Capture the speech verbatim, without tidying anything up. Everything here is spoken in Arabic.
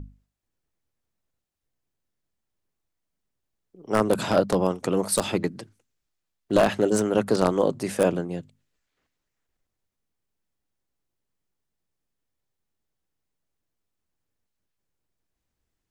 عندك حق طبعا، كلامك صح جدا. لا احنا لازم نركز على النقط دي فعلا يعني.